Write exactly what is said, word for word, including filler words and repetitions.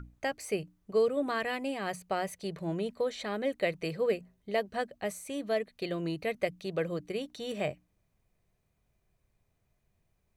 तब से, गोरुमारा ने आसपास की भूमि को शामिल करते हुए लगभग अस्सी वर्ग किलोमीटर तक की बढ़ोतरी की है।